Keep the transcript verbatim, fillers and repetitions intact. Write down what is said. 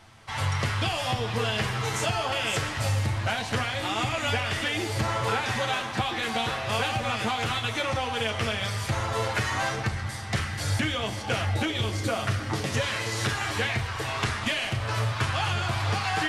Go Oakland! Go ahead! That's right. All right. Now, see, that's what I'm talking about. All that's right. what I'm talking about. Now get on over there, player. Do your stuff. Do your stuff. Yeah. Yeah.